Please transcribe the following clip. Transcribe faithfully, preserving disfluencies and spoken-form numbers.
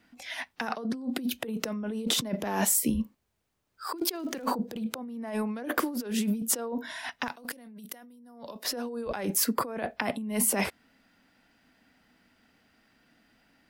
a odlúpiť pritom mliečne pásy. Chuťou trochu pripomínajú mrkvu so živicou a okrem vitamínov obsahujú aj cukor a iné sacharidy.